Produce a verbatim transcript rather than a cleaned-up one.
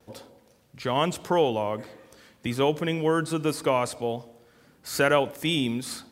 John's prologue, these opening words of this gospel, set out themes